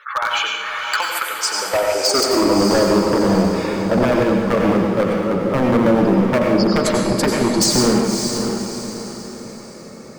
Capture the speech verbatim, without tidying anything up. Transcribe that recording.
crash in confidence in the banking system and the wider economy, and now the problem of, of, of unremaining problems, a question particularly to small